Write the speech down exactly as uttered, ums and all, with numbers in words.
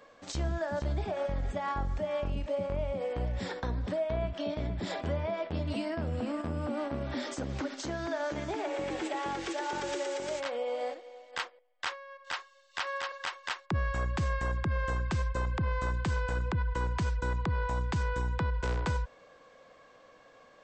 Put your loving hands out, baby. I'm begging, begging you. So put your loving hands out, darling.